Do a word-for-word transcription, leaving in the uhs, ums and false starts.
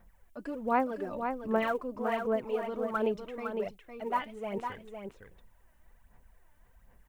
A good while ago, while ago my Uncle Glegg lent me a little money to trade with, and that has answered.